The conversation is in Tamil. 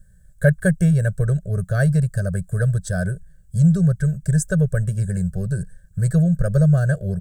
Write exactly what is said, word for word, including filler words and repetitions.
கட்கட்டே எனப்படும் ஒரு காய்கறி கலவை குழம்புச்சாறு இந்து மற்றும் கிறிஸ்தவ பண்டிகைகளின் போது மிகவும் பிரபலமான ஓர்